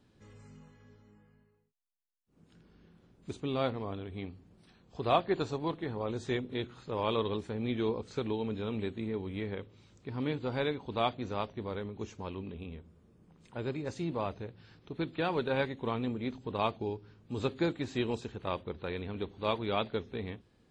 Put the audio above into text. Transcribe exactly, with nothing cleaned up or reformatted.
बिस्मिल्लाहिर्रहमानिर्रहीम। खुदा के तसव्वुर के हवाले से एक सवाल और गलतफहमी जो अक्सर लोगों में जन्म लेती है वो ये है कि हमें ज़ाहिर है कि खुदा की ज़ात के बारे में कुछ मालूम नहीं है। अगर ये ऐसी ही बात है तो फिर क्या वजह है कि कुरान मजीद खुदा को मुज़क्कर की सीगों से खिताब करता है, यानी हम जब खुदा को याद करते हैं